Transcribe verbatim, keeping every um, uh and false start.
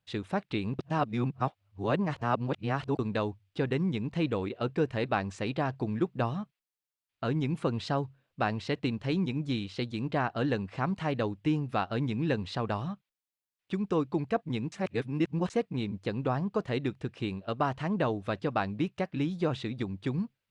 sự phát triển của tuần đầu cho đến những thay đổi ở cơ thể bạn xảy ra cùng lúc đó. Ở những phần sau, bạn sẽ tìm thấy những gì sẽ diễn ra ở lần khám thai đầu tiên và ở những lần sau đó. Chúng tôi cung cấp những xét nghiệm chẩn đoán có thể được thực hiện ở ba tháng đầu và cho bạn biết các lý do sử dụng chúng.